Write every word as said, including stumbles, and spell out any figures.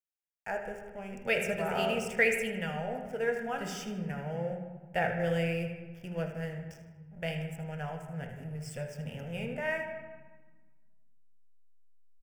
at this point. Wait, so well. Does eighties Tracy know? So there's one. Does she know that really he wasn't banging someone else and that he was just an alien guy?